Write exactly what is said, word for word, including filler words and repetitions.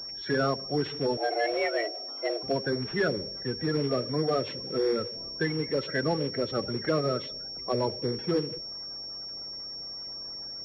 Se ha puesto de relieve el potencial que tienen las nuevas eh, técnicas genómicas aplicadas a la obtención